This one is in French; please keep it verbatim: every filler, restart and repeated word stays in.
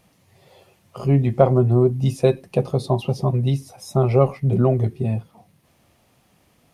Rue du Parmeneau, dix-sept, quatre cent soixante-dix Saint-Georges-de-Longuepierre